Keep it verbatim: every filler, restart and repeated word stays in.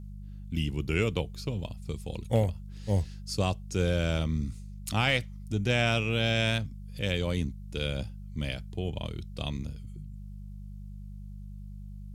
liv och död också, va, för folk. Ja, ja. Så att eh, nej, det där eh, är jag inte med på, va, utan